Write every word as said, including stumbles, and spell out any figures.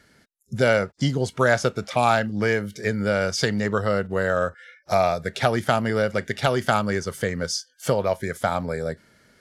the Eagles brass at the time lived in the same neighborhood where uh, the Kelly family lived. Like the Kelly family is a famous Philadelphia family. Like